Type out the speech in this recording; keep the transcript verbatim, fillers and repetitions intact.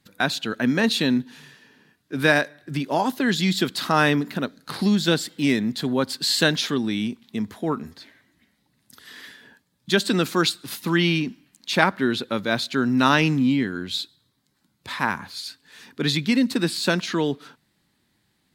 Esther, I mentioned that the author's use of time kind of clues us in to what's centrally important. Just in the first three chapters of Esther, nine years pass. But as you get into the central